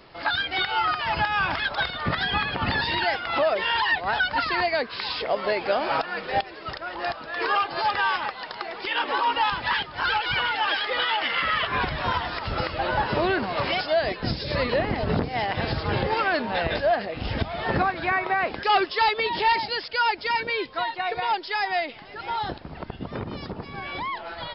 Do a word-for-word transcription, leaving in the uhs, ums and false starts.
See that push? Right? Just see that go shove that guy. Get up, Connor! Get up, Connor! What a dick! See that? Yeah. What a dick! Come on, Jamie! Go, Jamie! Catch this guy, Jamie! Come on, Jamie! Come on, Jamie! Come on!